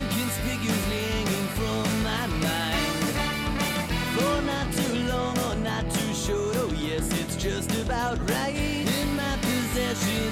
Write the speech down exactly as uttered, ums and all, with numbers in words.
Conspicuously hanging from my mind. For not too long or not too short, oh yes, it's just about right. In my possession